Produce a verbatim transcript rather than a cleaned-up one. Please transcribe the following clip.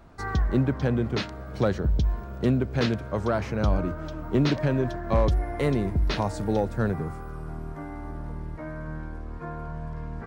independent of pleasure, independent of rationality, independent of any possible alternative.